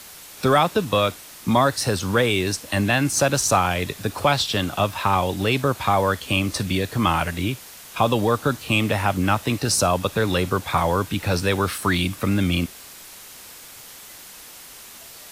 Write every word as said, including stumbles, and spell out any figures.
Throughout the book, Marx has raised and then set aside the question of how labor power came to be a commodity, how the worker came to have nothing to sell but their labor power because they were freed from the means